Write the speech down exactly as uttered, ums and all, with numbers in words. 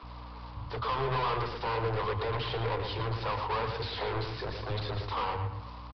The communal understanding of redemption and human self-worth has changed since Newton's time.